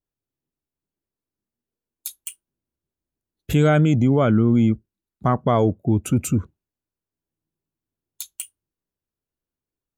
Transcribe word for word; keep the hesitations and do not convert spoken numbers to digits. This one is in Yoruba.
Pírámìdì wà lórí pápá oko tútù.